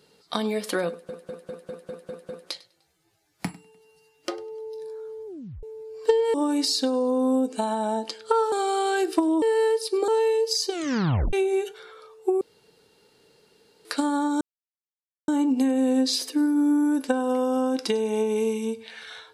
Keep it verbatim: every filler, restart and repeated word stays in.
on your throat. Voice so that I voice myself. Kindness through the day.